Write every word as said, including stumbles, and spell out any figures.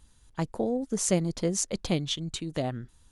I call the Senator's attention to them.